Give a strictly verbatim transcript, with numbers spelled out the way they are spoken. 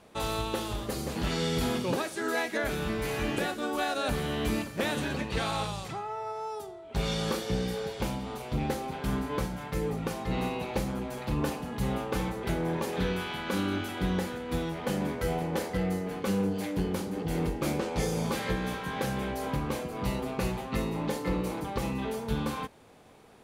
The hoist your anchor, let the weather answer the call.